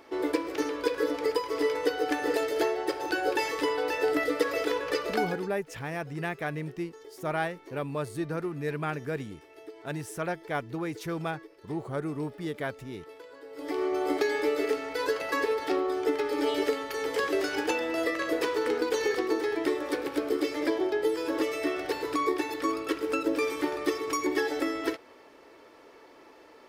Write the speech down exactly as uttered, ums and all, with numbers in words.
क्रूहरूलाई छाया दिनाका निम्ति सराय र मस्जिदहरू निर्माण गरिए अनि सडकका दुवै छेउमा रुखहरू रोपिएका थिए।